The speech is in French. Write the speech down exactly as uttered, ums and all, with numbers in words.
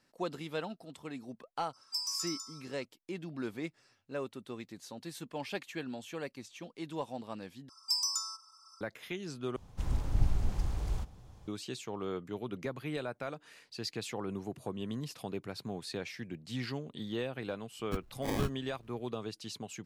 quadrivalent contre les groupes A, C, Y et W. La Haute Autorité de Santé se penche actuellement sur la question et doit rendre un avis. La crise de l'eau. Dossier sur le bureau de Gabriel Attal. C'est ce qu'assure le nouveau Premier ministre en déplacement au C H U de Dijon hier. Il annonce trente-deux milliards d'euros d'investissement supplémentaires.